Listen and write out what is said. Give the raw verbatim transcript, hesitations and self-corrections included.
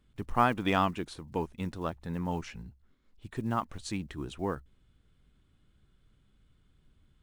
Deprived of the objects of both intellect and emotion, he could not proceed to his work.